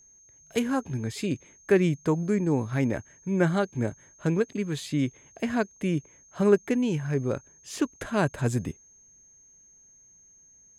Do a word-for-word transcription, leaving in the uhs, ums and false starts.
ꯑꯩꯍꯥꯛꯅ ꯉꯁꯤ ꯀꯔꯤ ꯇꯧꯗꯣꯏꯅꯣ ꯍꯥꯏꯅ ꯅꯍꯥꯛꯅ ꯍꯪꯂꯛꯂꯤꯕꯁꯤ ꯑꯩꯍꯥꯛꯇꯤ ꯍꯪꯂꯛꯀꯅꯤ ꯍꯥꯏꯕ ꯁꯨꯛꯊꯥ-ꯊꯥꯖꯗꯦ ꯫